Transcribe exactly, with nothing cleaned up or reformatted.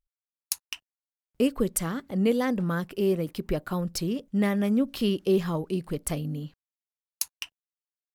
Equator nĩ landmark ĩ Laikipia County na Nanyuki ĩ hau Equator-inĩ.